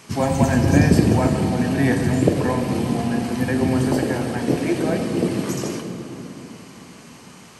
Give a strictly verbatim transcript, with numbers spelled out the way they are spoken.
Pueden poner tres y cuatro colibríes en un pronto, en un momento. Mire cómo este se queda tranquilito ahí.